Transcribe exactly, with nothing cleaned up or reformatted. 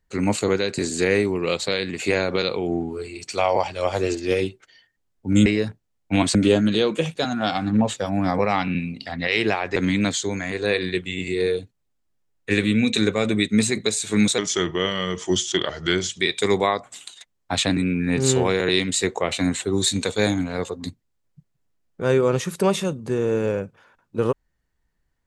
المافيا بدأت ازاي، والرؤساء اللي فيها بدأوا يطلعوا واحدة واحدة ازاي، ومين هي، ومحسن بيعمل ايه. وبيحكي عن عن المافيا عموما، عبارة عن يعني عيلة عادية من نفسهم، عيلة اللي بي اللي بيموت اللي بعده بيتمسك. بس في المسلسل بقى في وسط الأحداث بيقتلوا بعض عشان امم الصغير يمسك وعشان الفلوس. انت فاهم العلاقات دي. ايوه، انا شفت مشهد آه،